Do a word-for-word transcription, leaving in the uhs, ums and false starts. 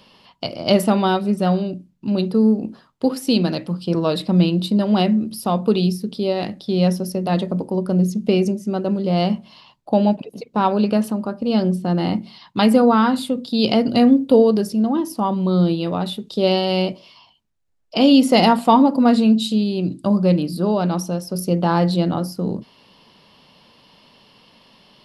É- Essa é uma visão muito por cima, né? Porque, logicamente, não é só por isso que a, que a sociedade acabou colocando esse peso em cima da mulher como a principal ligação com a criança, né? Mas eu acho que é, é um todo, assim, não é só a mãe, eu acho que é. É isso, é a forma como a gente organizou a nossa sociedade, a nosso,